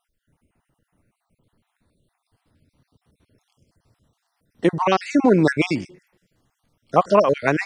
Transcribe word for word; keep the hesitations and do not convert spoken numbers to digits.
إبراهيم النقي يقرأ عليه